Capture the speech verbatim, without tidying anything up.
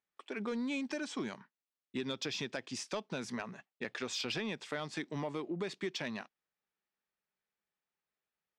które go nie interesują. Jednocześnie tak istotne zmiany, jak rozszerzenie trwającej umowy ubezpieczenia